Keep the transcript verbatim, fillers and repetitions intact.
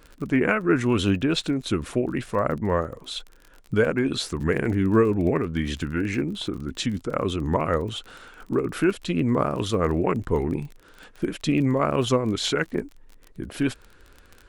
but the average was a distance of forty-five miles. That is, the man who rode one of these divisions of the two thousand miles rode fifteen miles on one pony, fifteen miles on the second, and fifteen